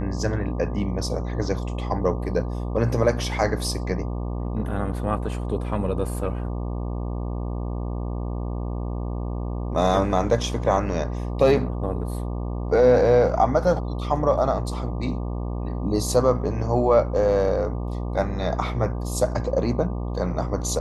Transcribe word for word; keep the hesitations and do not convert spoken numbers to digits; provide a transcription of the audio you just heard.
من الزمن القديم مثلا، حاجه زي خطوط حمراء وكده، ولا انت مالكش حاجه في السكه دي؟ انا ما سمعتش خطوط حمراء ده الصراحة. ما ما عندكش فكره عنه يعني؟ طيب. لا خالص. آه، آه، عامه خطوط حمراء انا انصحك بيه، لسبب ان هو آه، كان احمد السقا تقريبا، كان احمد السقا